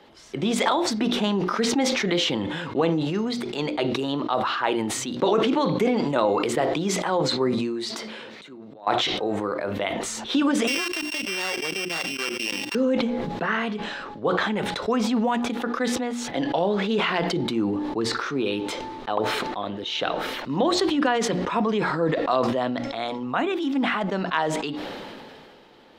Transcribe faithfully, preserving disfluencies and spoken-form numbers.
These elves became Christmas tradition when used in a game of hide and seek. But what people didn't know is that these elves were used to watch over events. He was able to figure out whether or not you were being good, bad, what kind of toys you wanted for Christmas, and all he had to do was create Elf on the Shelf. Most of you guys have probably heard of them and might have even had them as a